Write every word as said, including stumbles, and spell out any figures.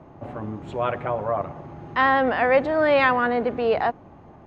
from Salida, Colorado. Um, originally, I wanted to be a